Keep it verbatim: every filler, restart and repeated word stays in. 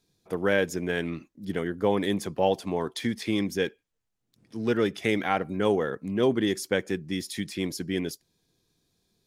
the Reds, and then, you know, you're going into Baltimore, two teams that literally came out of nowhere. Nobody expected these two teams to be in this